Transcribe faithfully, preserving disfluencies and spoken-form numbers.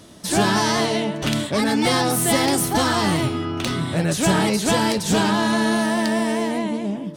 Try, and I'm never satisfied. And I try, try, try.